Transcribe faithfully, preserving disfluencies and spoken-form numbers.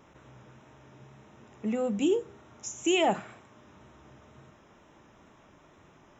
люби всех